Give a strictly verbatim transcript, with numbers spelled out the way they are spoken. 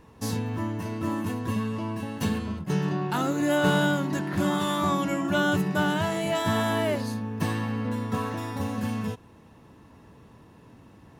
Out of the corner of my eyes,